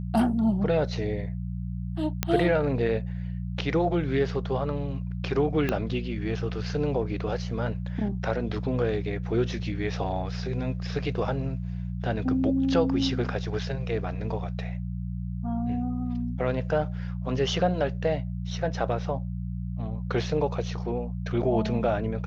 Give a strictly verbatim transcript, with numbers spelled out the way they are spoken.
그래야지. 글이라는 게 기록을 위해서도 하는, 기록을 남기기 위해서도 쓰는 거기도 하지만 응. 다른 누군가에게 보여주기 위해서 쓰는, 쓰기도 한다는 그 목적 의식을 음, 가지고 쓰는 게 맞는 것 같아. 음. 아, 그러니까 언제 시간 날 때 시간 잡아서 어, 글 쓴 거 가지고 들고 어, 오든가 아니면